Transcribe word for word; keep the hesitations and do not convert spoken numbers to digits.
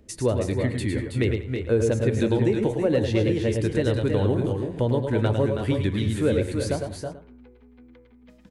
Histoire et de culture. Mais, mais euh, ça me fait me demander pourquoi l'Algérie reste-t-elle un peu dans l'ombre pendant que le Maroc brille de mille feux avec tout ça?